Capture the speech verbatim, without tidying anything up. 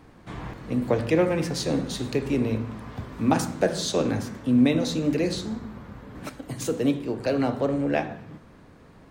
En cualquier organización, si usted tiene más personas y menos ingresos, eso tenéis que buscar una fórmula